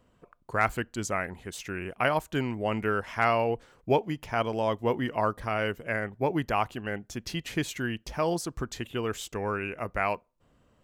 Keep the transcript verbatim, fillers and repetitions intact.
graphic design history, I often wonder how what we catalog, what we archive, and what we document to teach history tells a particular story about